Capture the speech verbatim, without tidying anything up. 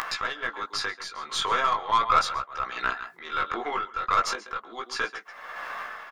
väljakutseks on sojaoa kasvatamine, mille puhul ta katsetab uudset